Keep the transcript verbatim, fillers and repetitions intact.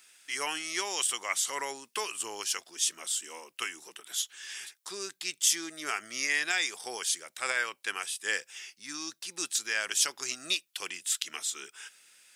よん要素が揃うと増殖しますよということです。空気中には見えない胞子が漂ってまして、有機物である食品に取り付きます。